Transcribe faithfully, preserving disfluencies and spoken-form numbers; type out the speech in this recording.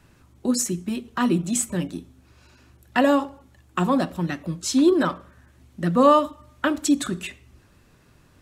au C P à les distinguer. Alors, avant d'apprendre la comptine, d'abord, un petit truc.